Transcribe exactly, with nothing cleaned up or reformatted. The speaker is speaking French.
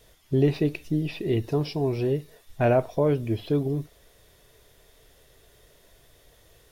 L'effectif est inchangé à l'approche du second tour.